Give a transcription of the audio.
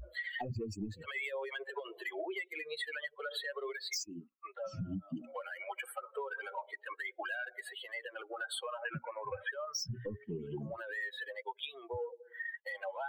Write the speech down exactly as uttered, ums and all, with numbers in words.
Sí, sí, sí. Esta medida obviamente contribuye a que el inicio del año escolar sea progresivo. Sí. Sí. Bueno, hay muchos factores de la congestión vehicular que se generan en algunas zonas de la conurbación, okay. Comuna de Serena y Coquimbo, en Ovalle.